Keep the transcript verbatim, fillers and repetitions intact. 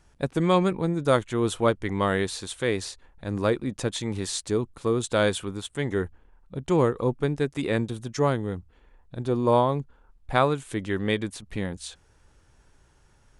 At the moment when the doctor was wiping Marius's face and lightly touching his still closed eyes with his finger, a door opened at the end of the drawing-room, and a long, pallid figure made its appearance.